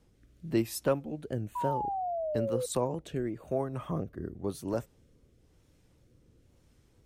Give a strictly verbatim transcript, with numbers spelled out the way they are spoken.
They stumbled and fell, and the solitary horn-honker was left